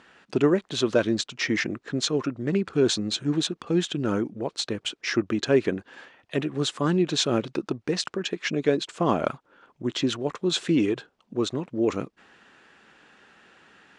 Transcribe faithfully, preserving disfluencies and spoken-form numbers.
The directors of that institution consulted many persons who were supposed to know what steps should be taken, and it was finally decided that the best protection against fire, which is what was feared, was not water,